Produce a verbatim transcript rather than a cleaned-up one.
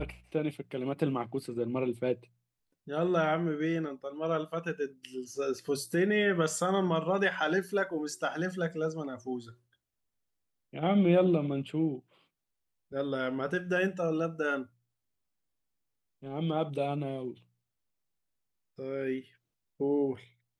تاني في الكلمات المعكوسة زي المرة اللي فاتت. يلا يا عم بينا. انت المرة اللي فاتت فزتني، بس انا المرة دي حالف لك ومستحلف لك لازم أنا افوزك. يا عم يلا ما نشوف. يلا يا عم، هتبدأ انت ولا ابدأ انا؟ يا عم أبدأ أنا يلا. طيب، قول.